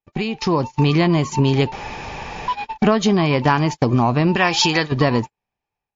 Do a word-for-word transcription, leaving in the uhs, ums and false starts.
Priču od Smiljane Smiljek. Rođena je jedanaestog novembra hiljadu devetsto